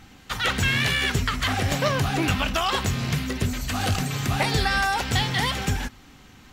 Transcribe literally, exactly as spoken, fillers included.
Number दो। Hello.